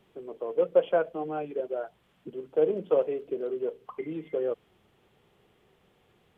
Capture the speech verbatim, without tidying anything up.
مطابق با شرطنامه ایره و دورترین ساحه‌ای که در روی پلیس و یا